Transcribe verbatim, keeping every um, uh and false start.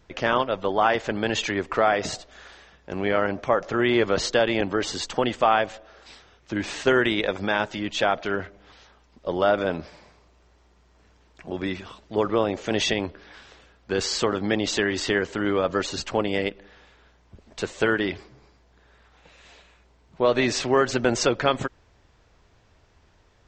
Account of the life and ministry of Christ, and we are in part three of a study in verses twenty-five through thirty of Matthew chapter eleven. We'll be, Lord willing, finishing this sort of mini-series here through uh, verses twenty-eight to thirty. Well, these words have been so comforting.